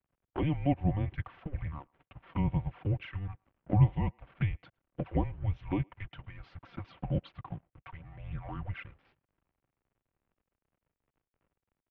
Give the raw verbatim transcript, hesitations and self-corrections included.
I am not romantic fool enough to further the fortune or avert the fate of one who is likely to be a successful obstacle between me and my wishes.